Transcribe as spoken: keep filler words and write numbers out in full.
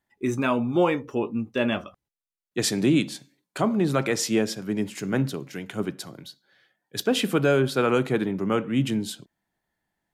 is now more important than ever. Yes, indeed. Companies like S C S have been instrumental during COVID times, especially for those that are located in remote regions